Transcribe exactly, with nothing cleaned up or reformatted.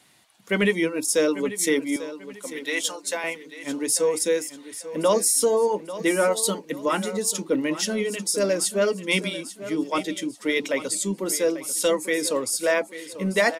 Primitive unit cell would save you computational time and resources, and also there are some advantages to conventional unit cell as well. Maybe you wanted to create like a supercell surface or slab. In that